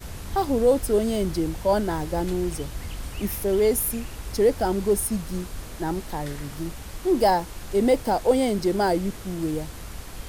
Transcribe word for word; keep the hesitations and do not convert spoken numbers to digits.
Ha hụrụ otu onye njem ka ọ na-aga n'ụzọ. Ifufe wee sị, "Chere ka m gosi gị na m karịrị gị." M ga-eme ka onye njem a yipụ uwe ya.